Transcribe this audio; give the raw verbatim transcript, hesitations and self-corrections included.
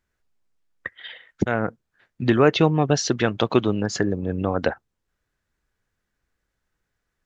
فدلوقتي هم بس بينتقدوا الناس اللي من النوع ده.